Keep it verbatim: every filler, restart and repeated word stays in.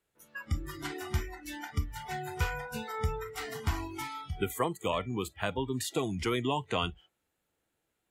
The front garden was pebbled and stoned during lockdown,